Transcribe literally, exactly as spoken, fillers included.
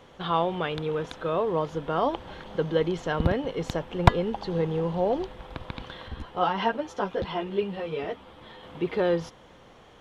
how my newest girl, Rosabelle, the bloody salmon, is settling into her new home. Uh, I haven't started handling her yet because